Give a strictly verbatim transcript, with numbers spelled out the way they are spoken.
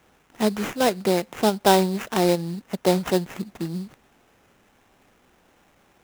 I dislike that sometimes I am attention seeking